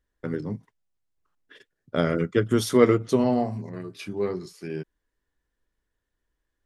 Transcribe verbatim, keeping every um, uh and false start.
la maison. Heu, quel que soit le temps, heu, tu vois, c'est